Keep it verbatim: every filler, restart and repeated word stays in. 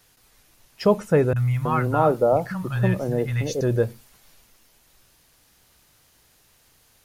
Çok sayıda mimar, mimar da yıkım, yıkım önerisini eleştirdi.